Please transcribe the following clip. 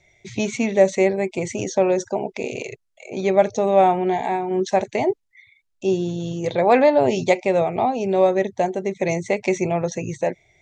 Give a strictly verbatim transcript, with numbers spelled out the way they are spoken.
Difícil de hacer, de que sí, solo es como que llevar todo a una a un sartén y revuélvelo y ya quedó, ¿no? Y no va a haber tanta diferencia que si no lo seguiste al